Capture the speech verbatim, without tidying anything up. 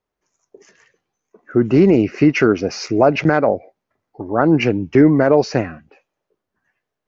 Houdini features a sludge metal, grunge and doom metal sound.